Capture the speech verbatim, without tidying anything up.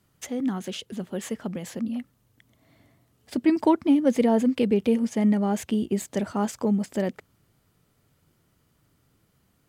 से नाज़िश ज़फ़र से खबरें सुनिए। सुप्रीम कोर्ट ने वज़ीर आज़म के बेटे हुसैन नवाज़ की इस दरख्वास्त को मुस्तरद